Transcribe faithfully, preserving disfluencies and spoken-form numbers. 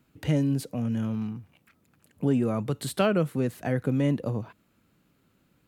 Depends on um where you are. But to start off with, I recommend a